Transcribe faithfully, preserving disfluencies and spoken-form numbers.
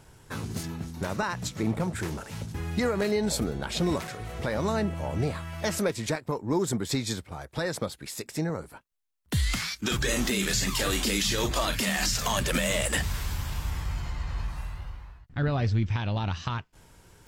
Now that's dream come true money. Euro Millions from the National Lottery. Play online or on the app. Estimated jackpot rules and procedures apply. Players must be sixteen or over. The Ben Davis and Kelly K Show podcast on demand. I realize we've had a lot of hot